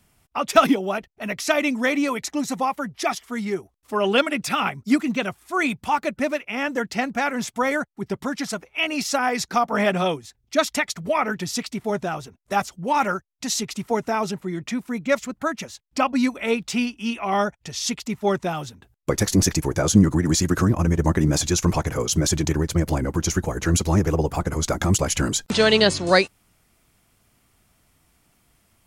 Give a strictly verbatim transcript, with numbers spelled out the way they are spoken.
I'll tell you what, an exciting radio-exclusive offer just for you. For a limited time, you can get a free Pocket Pivot and their ten-pattern sprayer with the purchase of any size Copperhead hose. Just text WATER to sixty-four thousand. That's WATER to sixty-four thousand for your two free gifts with purchase. W A T E R to sixty-four thousand. By texting sixty-four thousand, you agree to receive recurring automated marketing messages from Pocket Hose. Message and data rates may apply. No purchase required. Terms apply. Available at pocket hose dot com slash terms. Joining us right